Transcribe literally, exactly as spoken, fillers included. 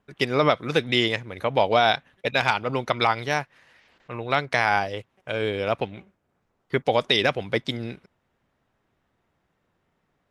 กินแล้วแบบรู้สึกดีไงเหมือนเขาบอกว่าเป็นอาหารบำรุงกำลังใช่ปะบำรุงร่างกายเออแล้วผมคือปกติถ้าผมไปกิน